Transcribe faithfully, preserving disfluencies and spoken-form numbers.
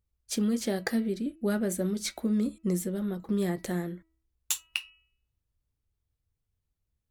kimwe kyakabiri waabazamu kikumi niziba makumi ataano.